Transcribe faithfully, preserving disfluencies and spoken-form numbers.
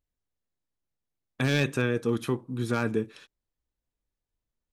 Evet evet, o çok güzeldi.